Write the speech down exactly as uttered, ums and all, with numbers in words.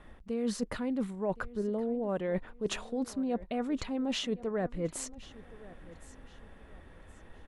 There's a kind of rock below water which holds me up every time I shoot the rapids.